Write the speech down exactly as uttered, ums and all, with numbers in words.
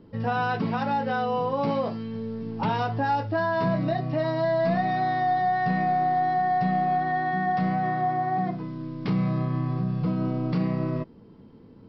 体を温めて